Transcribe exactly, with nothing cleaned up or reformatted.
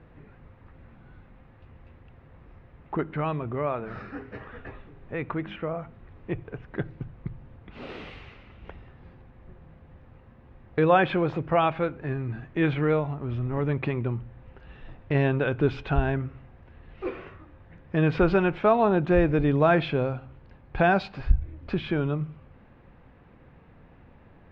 Quick Draw McGraw there. Hey, Quick Straw. Yeah, that's good. Elisha was the prophet in Israel. It was the northern kingdom. And at this time, and it says, and it fell on a day that Elisha passed to Shunem,